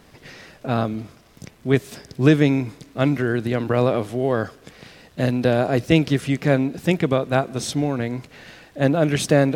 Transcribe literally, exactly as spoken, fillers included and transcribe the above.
um, with living under the umbrella of war. And uh, I think if you can think about that this morning and understand